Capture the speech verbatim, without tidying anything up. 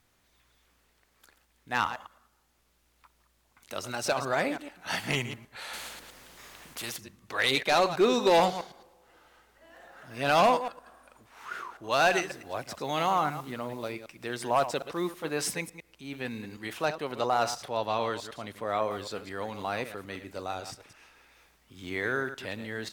Now, doesn't that sound right? I mean, just break out Google. You know, what is, what's going on? You know, like, there's lots of proof for this. Think, even reflect over the last twelve hours, twenty-four hours of your own life, or maybe the last year, ten years,